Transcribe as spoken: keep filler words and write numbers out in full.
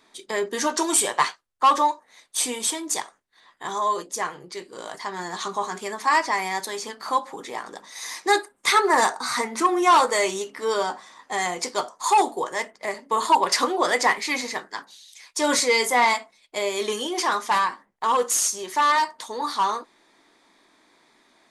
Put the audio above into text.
呃，比如说中学吧，高中去宣讲。然后讲这个他们航空航天的发展呀，做一些科普这样的。那他们很重要的一个呃这个后果的呃不是后果成果的展示是什么呢？就是在呃领英上发，然后启发同行